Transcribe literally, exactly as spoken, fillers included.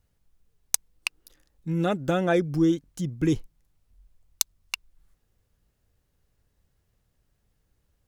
Nadang ai buei tibleh.